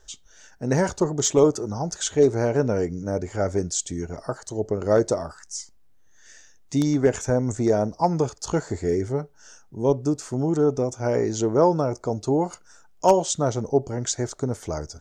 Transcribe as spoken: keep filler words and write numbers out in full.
En de hertog besloot een handgeschreven herinnering naar de gravin te sturen, achter op een ruitenacht. Die werd hem via een ander teruggegeven, wat doet vermoeden dat hij zowel naar het kantoor als naar zijn opbrengst heeft kunnen fluiten.